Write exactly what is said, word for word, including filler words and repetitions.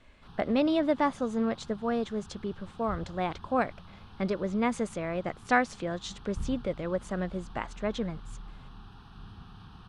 But many of the vessels in which the voyage was to be performed lay at Cork, and it was necessary that Sarsfield should proceed thither with some of his best regiments.